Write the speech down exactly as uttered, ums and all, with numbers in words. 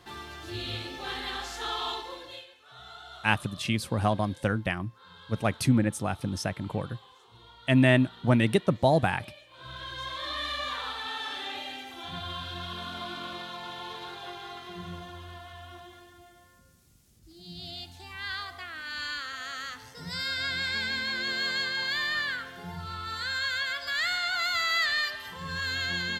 After the Chiefs were held on third down with like two minutes left in the second quarter. And then when they get the ball back,